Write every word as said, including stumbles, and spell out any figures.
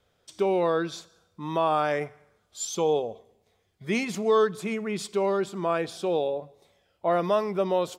restores my soul. These words, he restores my soul, are among the most